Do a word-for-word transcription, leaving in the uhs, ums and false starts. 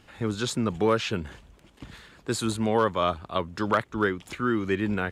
it was just in the bush, and this was more of a, a direct route through. They didn't